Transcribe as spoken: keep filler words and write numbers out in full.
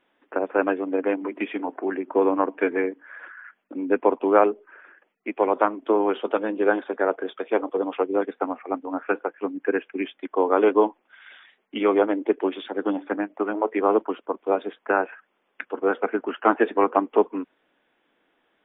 terras ademais onde ven moitísimo público do norte de, de Portugal, e polo tanto eso tamén lle dá ese carácter especial. Non podemos olvidar que estamos falando dunha festa que é un interés turístico galego, e obviamente pois ese recoñecemento ben motivado pois por todas estas por todas estas circunstancias, e polo tanto